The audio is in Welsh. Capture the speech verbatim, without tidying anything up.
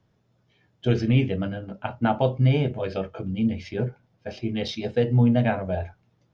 Doeddwn i ddim yn adnabod neb oedd o'r cwmni neithiwr, felly wnes i yfed mwy nag arfer.